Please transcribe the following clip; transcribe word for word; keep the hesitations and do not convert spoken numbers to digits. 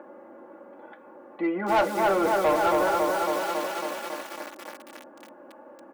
Do you have Hero's phone number?